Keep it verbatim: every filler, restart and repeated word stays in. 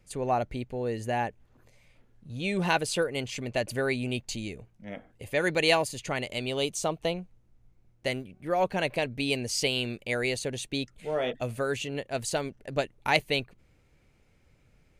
to a lot of people is that you have a certain instrument that's very unique to you. Yeah. If everybody else is trying to emulate something, then you're all kind of kind of be in the same area, so to speak. Right. A version of some, but I think